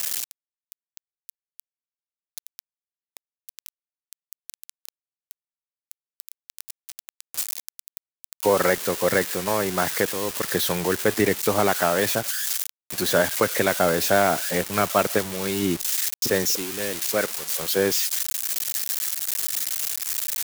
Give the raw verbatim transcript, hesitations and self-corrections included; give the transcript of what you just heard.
Correcto, correcto, ¿no? Y más que todo porque son golpes directos a la cabeza. Y tú sabes pues que la cabeza es una parte muy sensible del cuerpo. Entonces,